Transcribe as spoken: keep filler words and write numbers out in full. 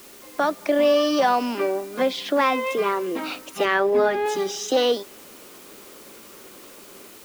Pokryją mu wyszła z jamy, chciało ci się